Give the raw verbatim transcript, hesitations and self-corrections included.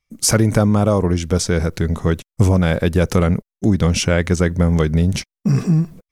Szerintem már arról is beszélhetünk, hogy van-e egyáltalán újdonság ezekben, vagy nincs. Uh-huh.